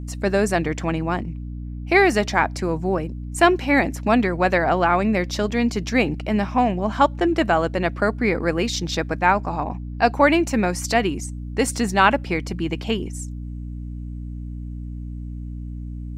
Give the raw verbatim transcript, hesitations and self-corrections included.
for those under twenty-one. Here is a trap to avoid. Some parents wonder whether allowing their children to drink in the home will help them develop an appropriate relationship with alcohol. According to most studies, this does not appear to be the case.